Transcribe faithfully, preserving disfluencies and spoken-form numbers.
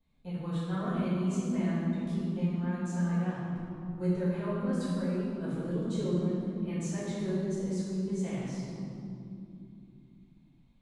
It was not an easy matter to keep them right side up. With their helpless freight of little children and such goods as we possessed.